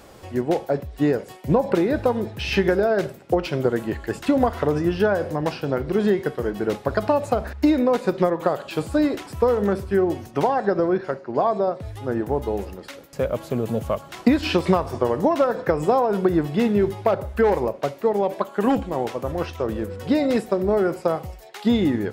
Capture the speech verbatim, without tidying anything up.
его отец. Но при этом щеголяет в очень дорогих костюмах, разъезжает на машинах друзей, которые берет покататься, и носит на руках часы стоимостью в два годовых оклада на его должность. Это абсолютный факт. Из шестнадцатого года, казалось бы, Евгению поперло, поперло по-крупному, потому что Евгений становится в Киеве.